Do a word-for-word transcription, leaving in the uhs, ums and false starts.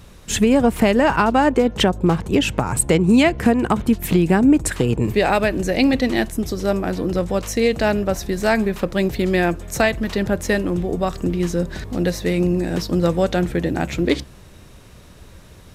Schwere Fälle, aber der Job macht ihr Spaß, denn hier können auch die Pfleger mitreden. Wir arbeiten sehr eng mit den Ärzten zusammen, also unser Wort zählt dann, was wir sagen. Wir verbringen viel mehr Zeit mit den Patienten und beobachten diese und deswegen ist unser Wort dann für den Arzt schon wichtig.